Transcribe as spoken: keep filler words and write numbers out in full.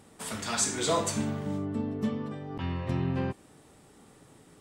Fantastic result.